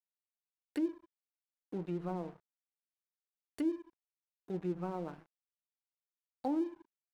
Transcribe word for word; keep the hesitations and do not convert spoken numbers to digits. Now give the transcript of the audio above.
Ты убивал. Ты убивала. Он